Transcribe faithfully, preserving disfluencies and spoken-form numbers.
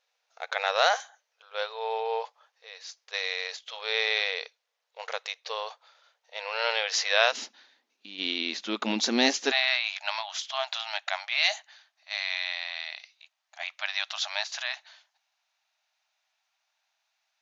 a Canadá. Luego este, estuve un ratito en una universidad y estuve como un semestre y no me gustó, entonces me cambié. Eh, ahí perdí otro semestre.